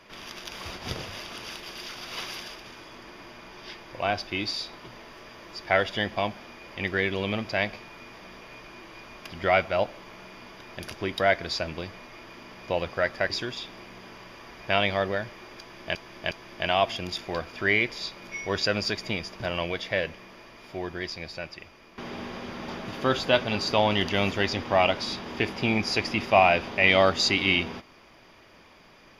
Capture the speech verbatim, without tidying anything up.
The last piece is power steering pump, integrated aluminum tank, the drive belt, and complete bracket assembly with all the correct textures, mounting hardware, and, and, and options for three eighths or seven sixteenths depending on which head Ford Racing has sent to you. The first step in installing your Jones Racing Products fifteen sixty-five A R C E